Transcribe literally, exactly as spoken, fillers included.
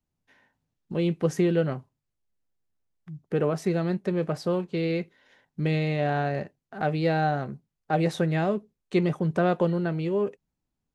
Muy imposible o no. Pero básicamente me pasó que me ah, había, había soñado que me juntaba con un amigo